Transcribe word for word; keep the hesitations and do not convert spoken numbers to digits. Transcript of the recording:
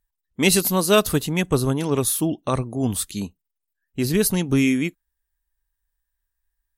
Месяц назад Фатиме позвонил Расул Аргунский, известный боевик.